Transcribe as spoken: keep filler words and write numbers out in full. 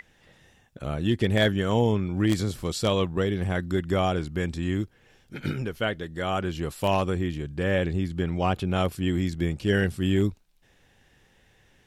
Uh, you can have your own reasons for celebrating how good God has been to you. The fact that God is your father, he's your dad, and he's been watching out for you. He's been caring for you.